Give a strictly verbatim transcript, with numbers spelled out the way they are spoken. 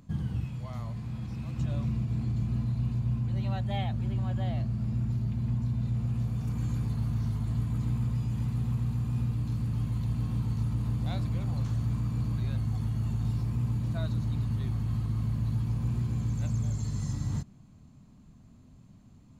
Wow. Mucho. What do you think about that? What do you think about that? That was a good one. Pretty good. The tires are steaming too. That's good.